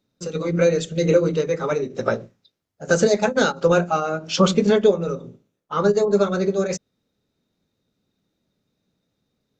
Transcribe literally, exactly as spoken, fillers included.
সেরকমই প্রায় রেস্টুরেন্টে গেলে ওই টাইপের খাবারই দেখতে পাই। আর তাছাড়া এখানে না তোমার আহ সংস্কৃতিটা একটু অন্যরকম। আমাদের যেমন দেখো আমাদের কিন্তু অনেক